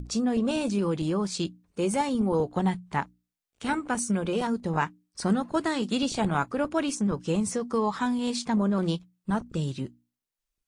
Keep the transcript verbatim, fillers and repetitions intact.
地のイメージを利用し、デザインを行った。キャンパスのレイアウトは、その古代ギリシャのアクロポリスの原則を反映したものになっている。